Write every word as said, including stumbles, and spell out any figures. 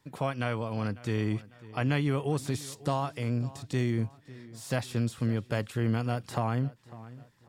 quite know what I want to do. I know you were also starting to do sessions from your bedroom at that time.